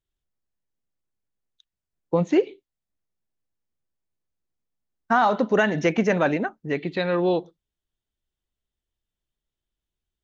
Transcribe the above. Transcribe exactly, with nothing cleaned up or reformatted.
कौन सी? हाँ वो तो पुरानी जैकी चैन वाली ना, जैकी चैन और वो।